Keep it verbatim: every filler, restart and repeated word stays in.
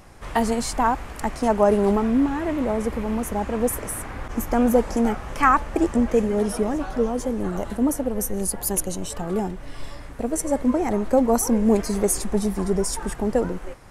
A gente está aqui agora em uma maravilhosa que eu vou mostrar para vocês. Estamos aqui na Capri Interiores e olha que loja linda. Eu vou mostrar para vocês as opções que a gente está olhando, para vocês acompanharem, porque eu gosto muito de ver esse tipo de vídeo, desse tipo de conteúdo.